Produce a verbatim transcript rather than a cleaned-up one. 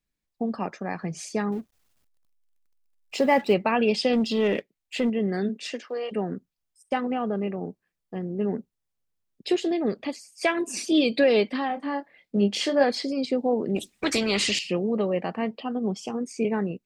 烘烤出来很香，吃在嘴巴里，甚至甚至能吃出那种香料的那种，嗯，那种就是那种它香气，对它它你吃的吃进去后，你不仅仅是食物的味道，它它那种香气让你